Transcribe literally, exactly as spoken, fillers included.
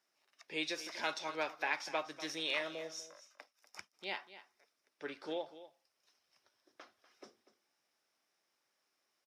pages to kind of talk about facts about the Disney animals. Yeah, pretty cool.